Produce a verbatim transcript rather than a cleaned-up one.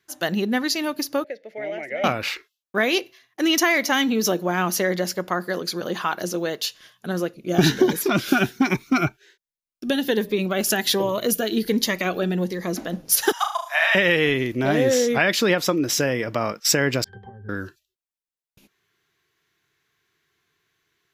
husband. He had never seen Hocus Pocus before oh last my gosh. night. Right? And the entire time he was like, wow, Sarah Jessica Parker looks really hot as a witch. And I was like, yeah, she does. The benefit of being bisexual is that you can check out women with your husband. So. Hey, nice. Hey. I actually have something to say about Sarah Jessica Parker.